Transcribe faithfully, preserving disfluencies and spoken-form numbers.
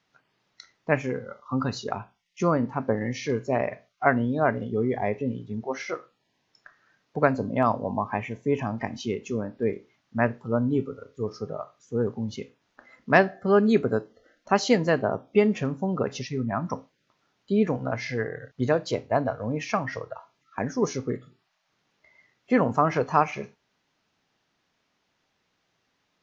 但是很可惜啊 ，John 他本人是在二零一二年由于癌症已经过世了。不管怎么样，我们还是非常感谢 John 对 Matplotlib 的做出的所有贡献。Matplotlib 的它现在的编程风格其实有两种，第一种呢是比较简单的、容易上手的函数式绘图，这种方式它是